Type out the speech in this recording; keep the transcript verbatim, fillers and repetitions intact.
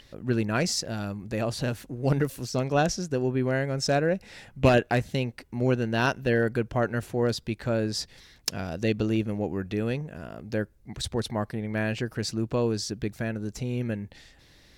really nice. Um, they also have wonderful sunglasses that we'll be wearing on Saturday. But I think more than that, they're a good partner for us because uh, they believe in what we're doing. Uh, their sports marketing manager, Chris Lupo, is a big fan of the team, and